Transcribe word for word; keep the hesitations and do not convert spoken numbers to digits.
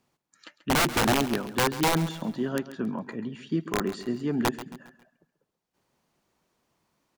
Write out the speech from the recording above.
Les deux meilleurs deuxièmes sont directement qualifiés pour les seizièmes de finale.